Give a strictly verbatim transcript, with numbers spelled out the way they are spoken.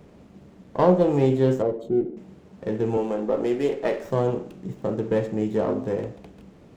All the majors are cheap at the moment, but maybe Exxon is not the best major out there.